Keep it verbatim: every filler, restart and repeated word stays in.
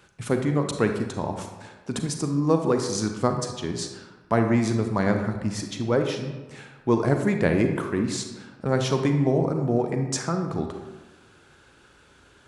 if I do not break it off, that Mister Lovelace's advantages, by reason of my unhappy situation, will every day increase, and I shall be more and more entangled